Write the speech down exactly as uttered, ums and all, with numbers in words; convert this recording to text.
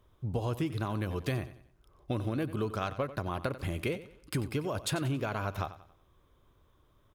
بہت ہی گھناؤنے ہوتے ہیں۔ انہوں نے گلوکار پر ٹماٹر پھینکے کیونکہ وہ اچھا نہیں گا رہا تھا۔